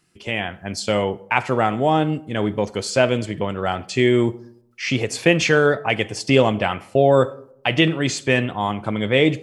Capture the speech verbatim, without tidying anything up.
can. And so after round one, you know, we both go sevens, we go into round two, she hits Fincher, I get the steal, I'm down four. I didn't respin on Coming of Age,